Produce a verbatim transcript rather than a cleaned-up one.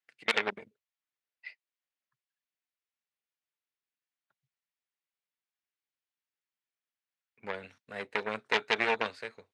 Bueno, ahí te cuento, te pido consejo.